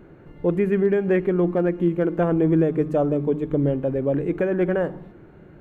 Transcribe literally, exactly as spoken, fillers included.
ਉੱਥੇ इस वीडियो देख के लोगों का की कहना, तुहानू भी लैके चलते हैं कुछ कमेंटा के वाले। एक लिखना है